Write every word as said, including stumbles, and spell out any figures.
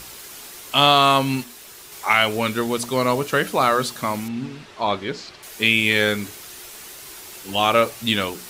Um, I wonder what's going on with Trey Flowers come August, and a lot of you know